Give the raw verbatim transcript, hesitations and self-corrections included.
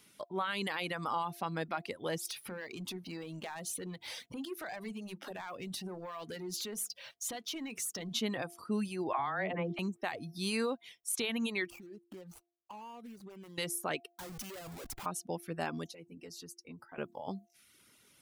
line item off on my bucket list for interviewing guests. And thank you for everything you put out into the world. It is just such an extension of who you are. And I think that you standing in your truth gives all these women this like idea of what's possible for them, which I think is just incredible.